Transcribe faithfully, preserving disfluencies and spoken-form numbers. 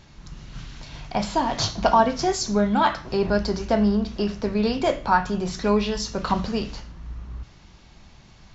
As such, the auditors were not able to determine if the related party disclosures were complete.